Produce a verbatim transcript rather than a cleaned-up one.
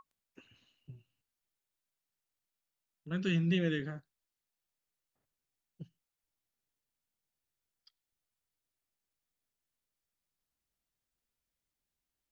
मैं तो हिंदी में देखा।